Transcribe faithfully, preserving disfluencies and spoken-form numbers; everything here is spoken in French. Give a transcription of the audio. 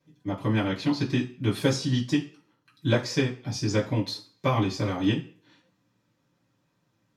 Ma première réaction, c'était de faciliter l'accès à ces acomptes par les salariés